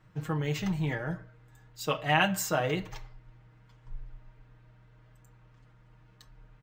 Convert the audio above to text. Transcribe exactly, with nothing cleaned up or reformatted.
information here. So add site.